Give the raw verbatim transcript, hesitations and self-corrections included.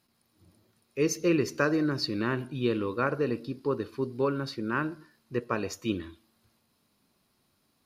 Es el estadio nacional y el hogar del equipo de fútbol nacional de Palestina.